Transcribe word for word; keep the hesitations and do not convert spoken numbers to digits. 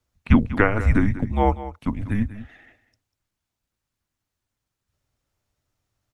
kiểu cá gì đấy cũng ngon, kiểu như thế.